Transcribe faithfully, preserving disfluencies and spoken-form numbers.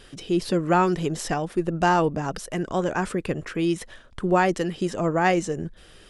He surrounded himself with the baobabs and other African trees to widen his horizon.